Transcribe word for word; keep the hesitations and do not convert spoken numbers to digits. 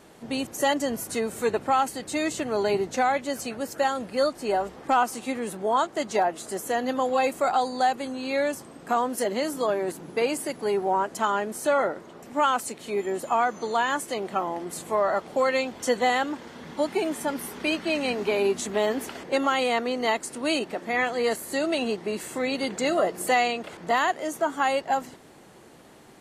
Be sentenced to for the prostitution-related charges he was found guilty of. Prosecutors want the judge to send him away for eleven years. Combs and his lawyers basically want time served. Prosecutors are blasting Combs for, according to them, booking some speaking engagements in Miami next week, apparently assuming he'd be free to do it, saying that is the height of